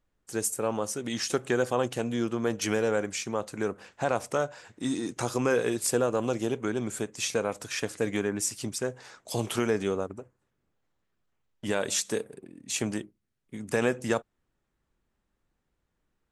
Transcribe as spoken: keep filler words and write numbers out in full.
Stres travması. Bir üç dört kere falan kendi yurdumu ben CİMER'e vermişimi hatırlıyorum. Her hafta e, takımda elbiseli adamlar gelip böyle müfettişler, artık şefler, görevlisi kimse, kontrol ediyorlardı. Ya işte e, şimdi denet